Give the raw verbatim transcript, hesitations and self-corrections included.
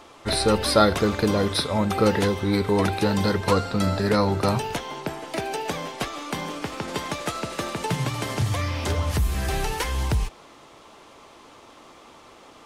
सब साइकिल के lights on कर रहे हो क्योंकि रोड के अंदर बहुत अंधेरा होगा।